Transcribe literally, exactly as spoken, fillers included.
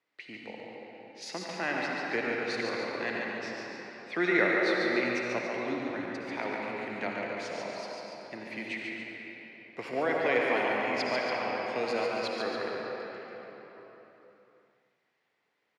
People. Sometimes bitter historical enemies. Through the arts remains a blueprint of how we can conduct ourselves in the future. Before I play a final piece by final to close out this program,